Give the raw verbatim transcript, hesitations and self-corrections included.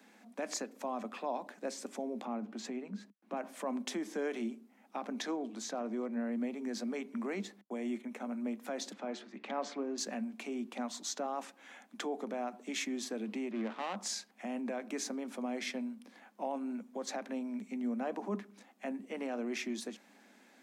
That's at five o'clock. That's the formal part of the proceedings. But from two thirty up until the start of the ordinary meeting, there's a meet and greet where you can come and meet face-to-face with your councillors and key council staff and talk about issues that are dear to your hearts and uh, get some information on what's happening in your neighbourhood and any other issues that